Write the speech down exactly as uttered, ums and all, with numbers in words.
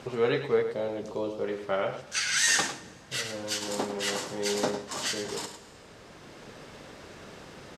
It's very quick and it goes very fast. And let me take it.